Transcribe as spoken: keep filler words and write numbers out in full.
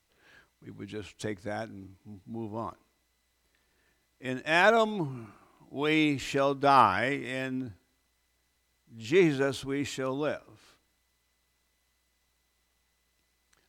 we would just take that and move on. In Adam we shall die, in Jesus we shall live.